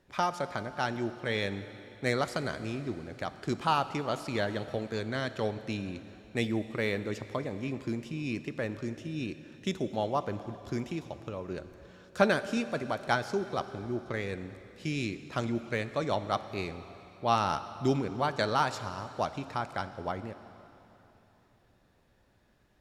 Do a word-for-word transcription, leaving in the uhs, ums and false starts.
ภาพสถานการณ์ยูเครนในลักษณะนี้อยู่นะครับคือภาพที่รัสเซียยังคงเดินหน้าโจมตีในยูเครนโดยเฉพาะอย่างยิ่งพื้นที่ที่เป็นพื้นที่ที่ถูกมองว่าเป็นพื้นที่ของพลเรือนขณะที่ปฏิบัติการสู้กลับของยูเครนที่ทางยูเครนก็ยอมรับเองว่าดูเหมือนว่าจะล่าช้ากว่าที่คาดการเอาไว้เนี่ย